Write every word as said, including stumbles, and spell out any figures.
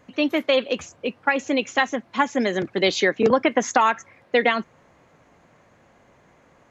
I think that they've ex- priced in excessive pessimism for this year. If you look at the stocks, they're down